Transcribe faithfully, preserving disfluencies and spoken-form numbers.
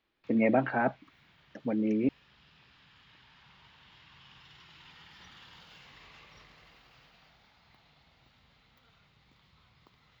เป็นไงบ้างครับวันนี้